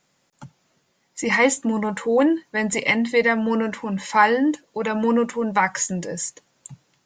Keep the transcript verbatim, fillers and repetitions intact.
Sie heißt monoton, wenn sie entweder monoton fallend oder monoton wachsend ist.